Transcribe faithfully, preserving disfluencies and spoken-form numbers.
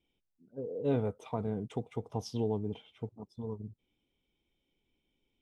E- Evet, hani çok çok tatsız olabilir. Çok tatsız olabilir.